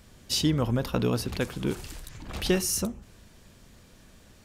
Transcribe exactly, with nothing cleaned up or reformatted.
Ici, me remettre à deux réceptacles de pièces.